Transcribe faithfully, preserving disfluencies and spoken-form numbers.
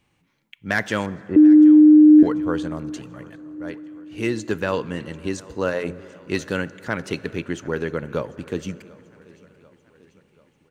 Mac Jones is an important person on the team right now, right? His development and his play is going to kind of take the Patriots where they're going to go, because you